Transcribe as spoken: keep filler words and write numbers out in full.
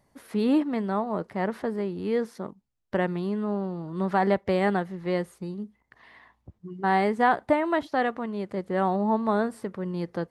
firme, não, eu quero fazer isso. Pra mim não, não vale a pena viver assim. Mas ah, tem uma história bonita, entendeu? Um romance bonito